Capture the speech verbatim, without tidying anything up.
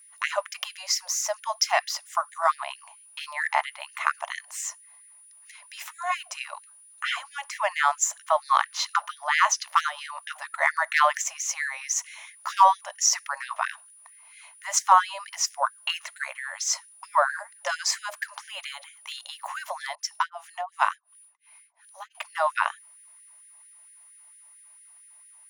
I hope to give you some simple tips for growing in your editing competence. Before I do, I want to announce the launch of the last volume of the Grammar Galaxy series called Supernova. This volume is for eighth graders, or those who have completed the equivalent of Nova. Like Nova,